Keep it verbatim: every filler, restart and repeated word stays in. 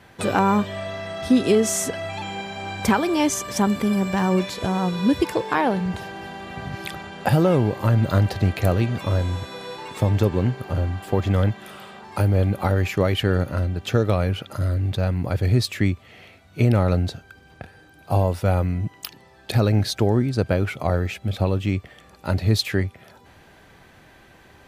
Uh, he is telling us something about uh, Mythical Ireland. Hello, I'm Anthony Kelly. I'm from Dublin. I'm forty-nine. I'm an Irish writer and a tour guide, and um, I have a history in Ireland of um, telling stories about Irish mythology and history.